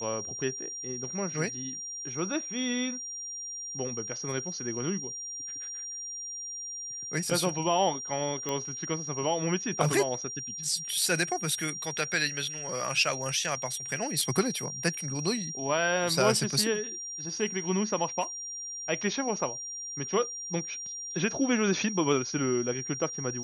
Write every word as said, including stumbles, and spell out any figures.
euh, propriété. Et donc moi, je Oui. dis Joséphine. Bon, bah, personne ne répond, c'est des grenouilles, quoi. Oui, c'est Là, c'est un sûr. peu marrant. Quand, quand on s'explique comme ça, c'est un peu marrant. Mon métier est un peu Après, marrant, c'est typique. c- ça dépend parce que quand t'appelles, imaginons, euh, un chat ou un chien à part son prénom, il se reconnaît, tu vois. Peut-être qu'une grenouille, Ouais, ça, moi, j'ai c'est possible. essayé, j'ai essayé avec les grenouilles, ça marche pas. Avec les chèvres, ça va. Mais tu vois, donc, j'ai trouvé Joséphine, bon, bah, c'est le, l'agriculteur qui m'a dit